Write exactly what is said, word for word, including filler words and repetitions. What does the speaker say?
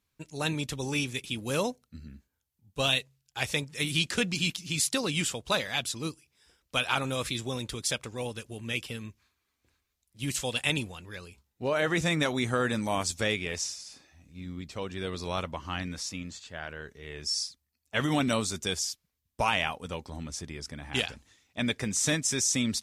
lend me to believe that he will, mm-hmm. but I think he could be. He, he's still a useful player, absolutely. But I don't know if he's willing to accept a role that will make him useful to anyone, really. Well, everything that we heard in Las Vegas, you, we told you there was a lot of behind-the-scenes chatter, is everyone knows that this buyout with Oklahoma City is going to happen. Yeah. And the consensus seems